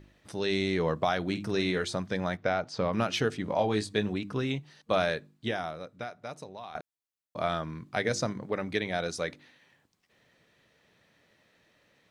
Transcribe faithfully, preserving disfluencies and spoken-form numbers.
monthly or bi-weekly or something like that. So I'm not sure if you've always been weekly, but yeah, that that's a lot. Um, I guess I'm what I'm getting at is like